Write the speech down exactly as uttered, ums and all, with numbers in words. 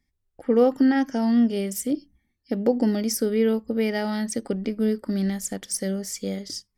Ku Lwokuna akawungeezi, ebbugumu lisuubirwa okubeera wansi ku ddiguli kkumi na ssatu Celsius.